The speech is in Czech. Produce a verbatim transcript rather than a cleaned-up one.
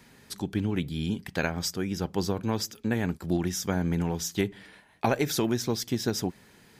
Skupinu lidí, která stojí za pozornost nejen kvůli své minulosti, ale i v souvislosti se sou...